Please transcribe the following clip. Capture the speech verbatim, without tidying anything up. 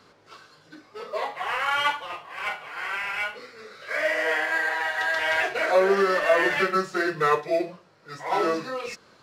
I was, I was gonna say Maple. It's